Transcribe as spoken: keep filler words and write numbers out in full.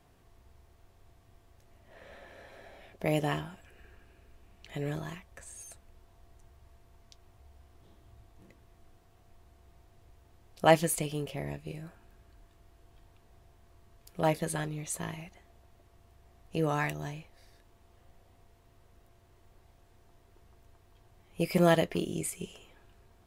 Breathe out and relax. Life is taking care of you. Life is on your side. You are life. You can let it be easy.